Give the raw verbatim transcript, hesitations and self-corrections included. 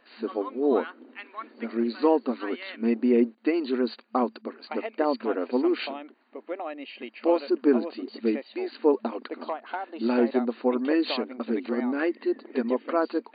civil war. The result of which may be a dangerous outburst of counter-revolution. The possibility of a peaceful outcome lies in the formation of a united democratic